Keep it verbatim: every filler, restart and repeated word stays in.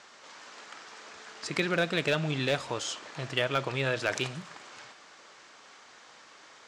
Sí que es verdad que le queda muy lejos entregar la comida desde aquí, ¿eh?